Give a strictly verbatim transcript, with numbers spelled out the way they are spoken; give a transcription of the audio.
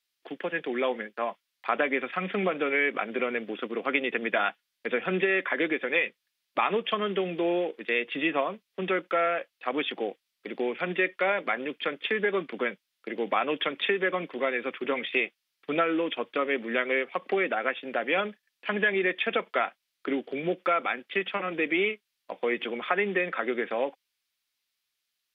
구 퍼센트 올라오면서 바닥에서 상승 반전을 만들어낸 모습으로 확인이 됩니다. 그래서 현재 가격에서는 만 오천 원 정도 이제 지지선 손절가 잡으시고 그리고 현재가 만 육천 칠백 원 부근 그리고 만 오천 칠백 원 구간에서 조정 시 분할로 저점의 물량을 확보해 나가신다면 상장일의 최저가 그리고 공모가 만 칠천 원 대비 거의 조금 할인된 가격에서